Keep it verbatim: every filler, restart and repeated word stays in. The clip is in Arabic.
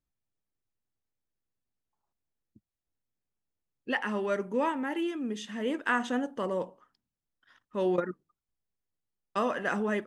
لا، هو رجوع مريم مش هيبقى عشان الطلاق. هو اه لا، هو هيبقى